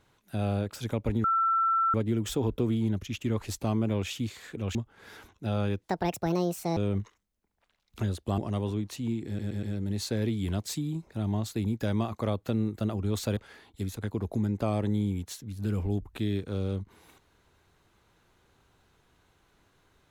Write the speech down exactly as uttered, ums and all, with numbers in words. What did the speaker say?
Jak jsi říkal, první dva díly už jsou hotový, na příští rok chystáme dalších, další. Je to projekt spojený s z plánu a navazující minisérií Jinací, která má stejný téma, akorát ten, ten audioseriál je víc tak jako dokumentární, víc, víc jde do hloubky.